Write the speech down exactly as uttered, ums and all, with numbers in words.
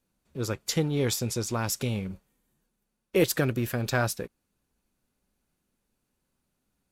It was like ten years since his last game. It's going to be fantastic.